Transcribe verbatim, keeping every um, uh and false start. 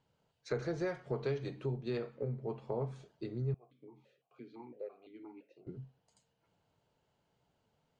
Cette réserve protège des tourbières ombrotrophes et minérotrophes présentes dans les milieux maritimes.